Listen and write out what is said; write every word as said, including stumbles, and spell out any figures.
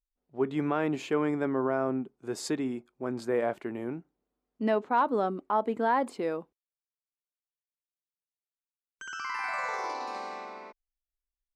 Would you mind showing them around the city Wednesday afternoon? No problem. I'll be glad to.